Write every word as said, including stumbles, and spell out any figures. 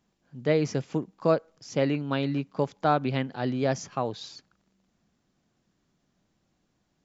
there is a food court selling Maili Kofta behind Aliya's house